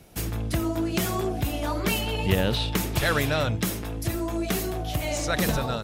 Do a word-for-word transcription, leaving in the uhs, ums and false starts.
Do you heal me? Yes. Terry Nunn. Do you care? Second to none.